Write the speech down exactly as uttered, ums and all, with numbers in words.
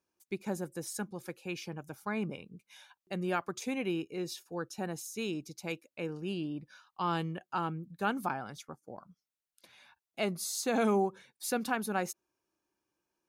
because of the simplification of the framing. And the opportunity is for Tennessee to take a lead on um, gun violence reform. And so sometimes when I